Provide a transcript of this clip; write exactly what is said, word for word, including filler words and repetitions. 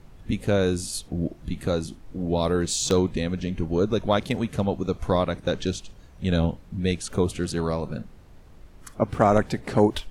because because water is so damaging to wood? Like, why can't we come up with a product that just, you know, makes coasters irrelevant? A product to coat